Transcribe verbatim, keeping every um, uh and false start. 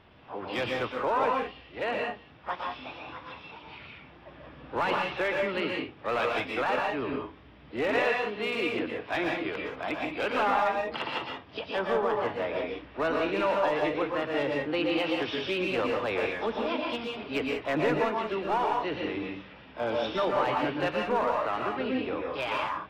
Oh, yes, of course. Yes. Why, certainly. Well, I'd be glad to. Yes, indeed. Thank you. Thank you. Good night. Uh, who was it, Baggage? Well, you know, uh, it was that uh, Lady Esther Springfield player. Oh, yes, yes, yes. And they're going to do Walt Disney's uh, Snow White and the Seven Dwarfs on the radio. Yeah.